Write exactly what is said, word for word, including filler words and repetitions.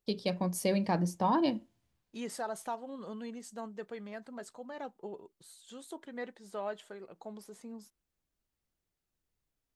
que que aconteceu em cada história? Isso, elas estavam no no início dando depoimento, mas como era o- justo o primeiro episódio, foi como se assim, uns